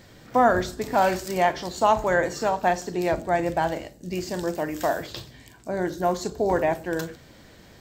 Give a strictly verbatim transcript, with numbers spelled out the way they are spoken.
first because the actual software itself has to be upgraded by the December thirty-first. There's no support after